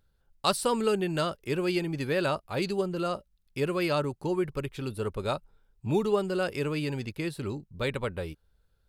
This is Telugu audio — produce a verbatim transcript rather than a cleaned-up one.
అస్సాంలో నిన్న ఇరవై ఎనిమిది వేల ఐదు వందల ఇరవై ఆరు కోవిడ్ పరీక్షలు జరపగా మూడు వందల ఇరవై ఎనిమిది కేసులు బయటపడ్డాయి.